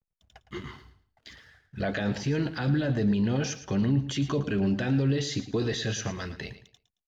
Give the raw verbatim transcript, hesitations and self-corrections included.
La canción habla de Minogue con un chico preguntándole si puede ser su amante.